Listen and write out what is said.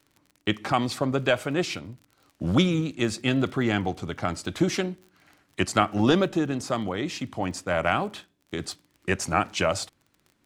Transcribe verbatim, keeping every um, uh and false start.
It comes from the definition. We is in the preamble to the Constitution. It's not limited in some way. She points that out. It's, it's not just